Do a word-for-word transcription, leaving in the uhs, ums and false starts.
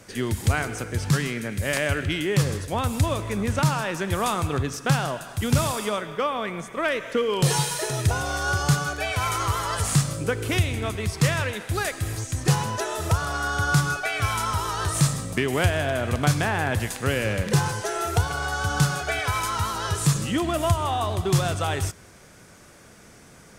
You glance at the screen and there he is. One look in his eyes and you're under his spell. You know you're going straight to Doctor Morbius, the king of the scary flicks. Doctor Morbius, beware my magic tricks. Doctor Morbius, you will all do as I say.